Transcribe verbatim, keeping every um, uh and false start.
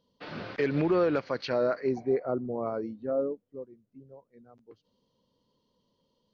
El muro de la fachada es de almohadillado florentino en ambos pisos.